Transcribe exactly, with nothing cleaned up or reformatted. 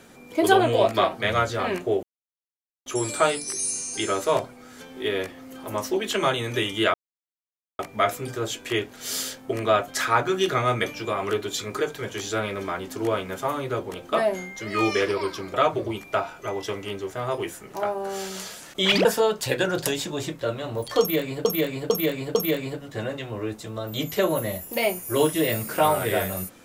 괜찮을 것 같아요. 막 맹하지 않고 음. 좋은 타입이라서 예 아마 소비층 많이 있는데 이게 말씀드렸다시피 뭔가 자극이 강한 맥주가 아무래도 지금 크래프트 맥주 시장에는 많이 들어와 있는 상황이다 보니까 네. 좀 요 매력을 좀 알아보고 있다라고 저는 개인적으로 생각하고 있습니다. 어... 이어서 제대로 드시고 싶다면 뭐 펍 이야기, 펍 이야기, 펍 이야기, 펍 이야기 해도 되는지 모르겠지만 이태원에 네. 로즈 앤 크라운이라는 아, 예.